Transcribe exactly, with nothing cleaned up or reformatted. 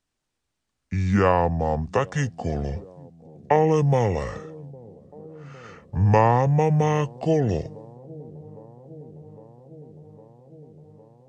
Já mám taky kolo, ale malé. Máma má kolo.